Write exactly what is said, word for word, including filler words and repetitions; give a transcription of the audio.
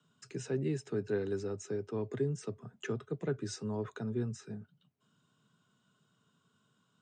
содействовать реализации этого принципа, четко прописанного в Конвенции.